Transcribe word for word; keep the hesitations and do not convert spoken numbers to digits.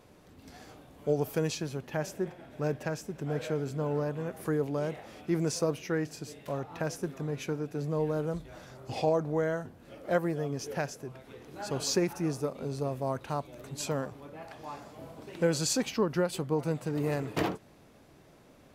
All the finishes are tested, lead tested, to make sure there's no lead in it, free of lead. Even the substrates are tested to make sure that there's no lead in them. The hardware, everything is tested. So safety is, the, is of our top concern. There's a six-drawer dresser built into the end.